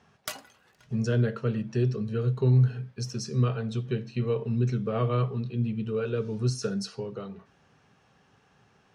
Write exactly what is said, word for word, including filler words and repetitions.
In seiner Qualität und Wirkung ist es immer ein subjektiver, unmittelbarer und individueller Bewusstseinsvorgang.